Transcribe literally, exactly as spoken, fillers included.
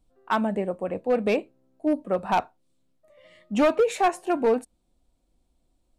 আমাদের ওপরে পড়বে কুপ্রভাব। জ্যোতিষশাস্ত্র বলছে